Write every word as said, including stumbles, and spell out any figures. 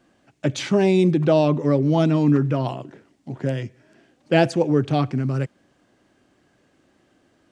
a trained dog or a one-owner dog, okay? That's what we're talking about.